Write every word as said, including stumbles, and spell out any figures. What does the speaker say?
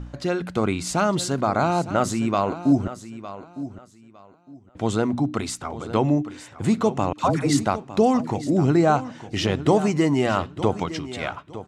ktorý sám seba rád nazýval Uhn. Pozemku pri stavbe domu vykopal bakrista toľko uhlia, že dovidenia do počutia.